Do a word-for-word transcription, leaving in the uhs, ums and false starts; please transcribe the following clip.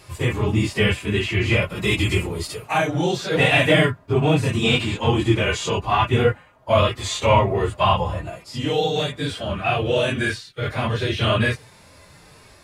if they've released theirs for this year's yet, but they do giveaways too. I will say... They, they're, the ones that the Yankees always do that are so popular are like the Star Wars bobblehead nights. You'll like this one. I will end this uh, conversation on this.